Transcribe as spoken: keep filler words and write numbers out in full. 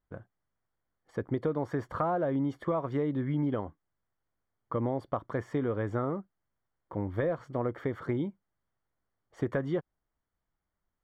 Cette méthode ancestrale a une histoire vieille de huit mille ans. Commence par presser le raisin, qu'on verse dans le kfefri, c'est-à-dire